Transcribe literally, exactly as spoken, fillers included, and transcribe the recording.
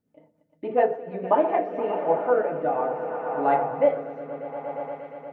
Because you might have seen or heard of dogs like this.